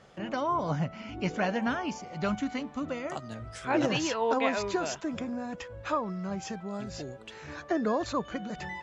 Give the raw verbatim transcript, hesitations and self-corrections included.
At all. It's rather nice, don't you think, Pooh Bear? How did he all get over? I was just thinking that. How nice it was. And also, Piglet,